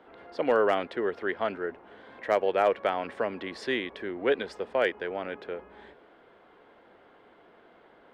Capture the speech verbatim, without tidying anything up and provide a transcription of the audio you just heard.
somewhere around two or three hundred, traveled outbound from D C to witness the fight. They wanted to